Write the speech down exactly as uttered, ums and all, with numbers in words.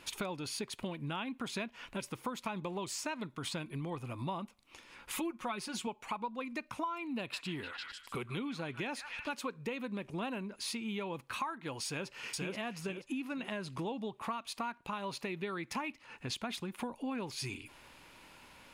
fell to six point nine percent. That's the first time below seven percent in more than a month. Food prices will probably decline next year. Good news, I guess. That's what David McLennan, C E O of Cargill, says. He adds that even as global crop stockpiles stay very tight, especially for oilseed.